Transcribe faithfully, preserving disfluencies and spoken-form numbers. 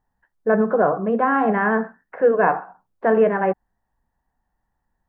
แล้วนุกก็แบบว่าไม่ได้นะคือแบบจะเรียนอะไร